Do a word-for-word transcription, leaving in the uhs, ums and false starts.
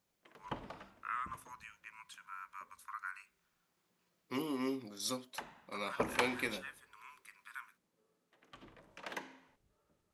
انا فاضي وجه ماتش ب- ب- بتفرج عليه. امم بالظبط. انا حرفيا كده. شايف ان ممكن بيراميدز